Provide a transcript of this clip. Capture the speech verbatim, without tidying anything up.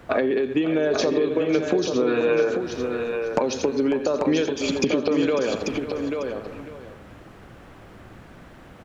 E dim në që do të bëjmë në fushë dhe është posibilitat mirë të fitojmë loja.